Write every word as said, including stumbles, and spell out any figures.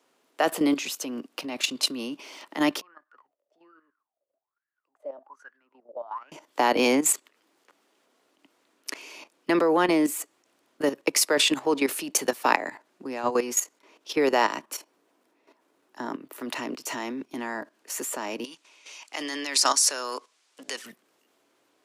That's an interesting connection to me. And I came up with a few examples of maybe why that is. Number one is the expression, hold your feet to the fire. We always hear that um, from time to time in our society. And then there's also the